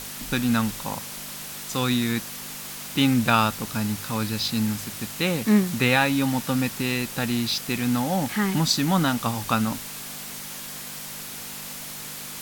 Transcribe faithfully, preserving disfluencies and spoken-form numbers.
本当になんかそういう Tinder とかに顔写真載せてて、うん、出会いを求めてたりしてるのを、はい、もしもなんか他の